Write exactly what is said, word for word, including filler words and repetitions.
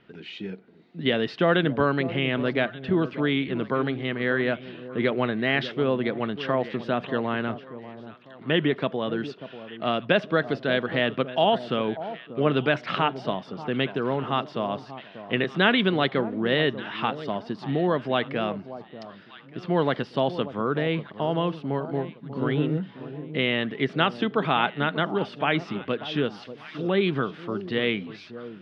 The ship. Yeah, they started in Birmingham. They got two or three in the Birmingham area. They got one in Nashville. They got one in Charleston, South Carolina. Maybe a couple others. Uh, best breakfast I ever had, but also one of the best hot sauces. They make their own hot sauce, and it's not even like a red hot sauce. It's more of like um, it's more like a salsa verde almost, more more green, and it's not super hot, not not real spicy, but just flavor for days.